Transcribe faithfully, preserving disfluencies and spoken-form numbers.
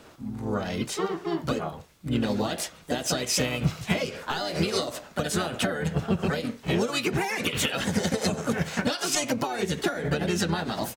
Right. But no. You know what? That's like saying, hey, I like meatloaf, but it's not a turd. Right? What are we comparing it to? Not to say Campari is a turd, but it is in my mouth.